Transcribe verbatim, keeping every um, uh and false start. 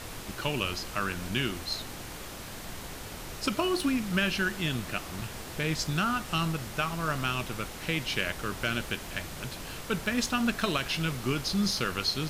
The colas are in the news. Suppose we measure income based not on the dollar amount of a paycheck or benefit payment, but based on the collection of goods and services